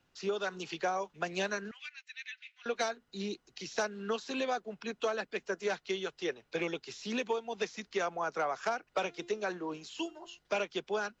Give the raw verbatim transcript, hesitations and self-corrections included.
sido damnificados, mañana no van a tener el mismo local y quizás no se le va a cumplir todas las expectativas que ellos tienen. Pero lo que sí le podemos decir que vamos a trabajar para que tengan los insumos, para que puedan